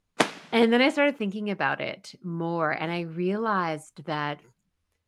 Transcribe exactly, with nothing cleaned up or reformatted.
And then I started thinking about it more, and I realized that